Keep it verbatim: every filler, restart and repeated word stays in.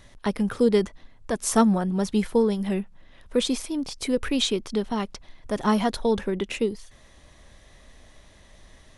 I concluded that someone must be fooling her, for she seemed to appreciate the fact that I had told her the truth.